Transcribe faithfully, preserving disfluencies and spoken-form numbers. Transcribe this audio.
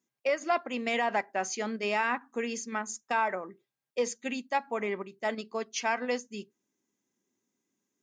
Es la primera adaptación de A Christmas Carol escrita por el británico Charles Dickens.